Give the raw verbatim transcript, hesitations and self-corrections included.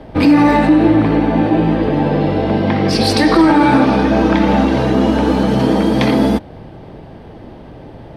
So stick around.